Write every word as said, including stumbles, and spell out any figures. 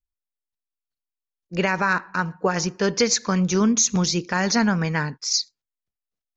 Gravà amb quasi tots els conjunts musicals anomenats.